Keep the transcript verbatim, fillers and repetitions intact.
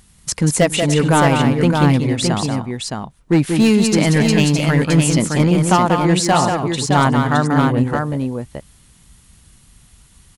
Conception your guide in thinking of yourself. Refuse to entertain for an instant any thought of yourself which is not in harmony with it.